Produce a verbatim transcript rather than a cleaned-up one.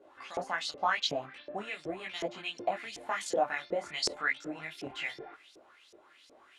Across our supply chain, we are reimagining every facet of our business for a greener future.